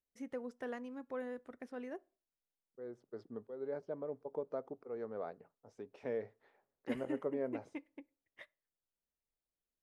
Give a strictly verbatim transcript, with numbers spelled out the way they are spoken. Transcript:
si te gusta el anime por, por casualidad. Pues, pues me podrías llamar un poco otaku, pero yo me baño. Así que, ¿qué me recomiendas?